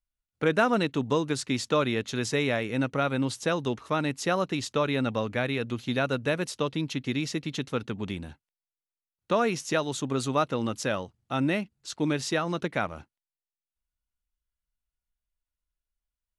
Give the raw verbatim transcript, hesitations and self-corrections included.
Предаването «Българска история чрез Ей Ай» е направено с цел да обхване цялата история на България до хиляда деветстотин четиридесет и четвърта година. То е изцяло с образователна цел, а не с комерциална такава.